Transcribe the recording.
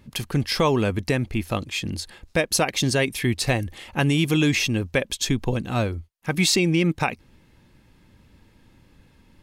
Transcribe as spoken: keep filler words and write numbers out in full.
of control over D E M P functions, BEPS actions eight through ten, and the evolution of BEPS two point oh. Have you seen the impact